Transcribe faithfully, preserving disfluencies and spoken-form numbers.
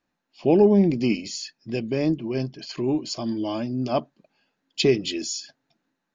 Following this, the band went through some line-up changes.